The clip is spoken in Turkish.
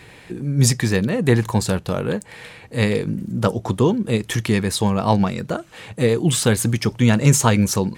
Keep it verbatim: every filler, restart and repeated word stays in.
müzik üzerine devlet konservatuarı e, da okudum. E, Türkiye ve sonra Almanya'da. E, uluslararası birçok dünyanın en saygın